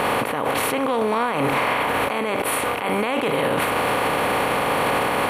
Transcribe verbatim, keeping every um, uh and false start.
It's that single line, and it's a negative.